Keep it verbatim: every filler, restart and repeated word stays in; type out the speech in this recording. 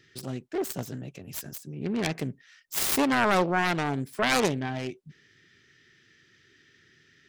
was like, this doesn't make any sense to me. You mean I can sit all I want on Friday night,